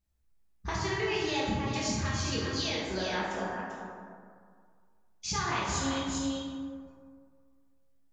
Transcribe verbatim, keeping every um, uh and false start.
它是绿叶子还是它是有叶子的呢？上海青青。